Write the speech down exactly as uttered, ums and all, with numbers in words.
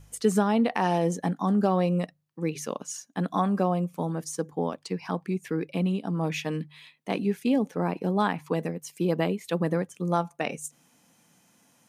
It's designed as an ongoing resource, an ongoing form of support to help you through any emotion that you feel throughout your life, whether it's fear-based or whether it's love-based.